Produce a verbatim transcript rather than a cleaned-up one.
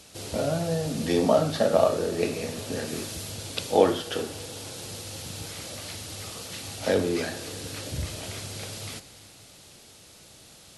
Uh, demons are always against the old story. Everywhere.